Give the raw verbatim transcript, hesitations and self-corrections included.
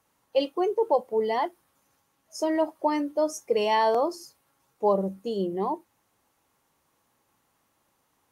El cuento popular son los cuentos creados por ti, ¿no?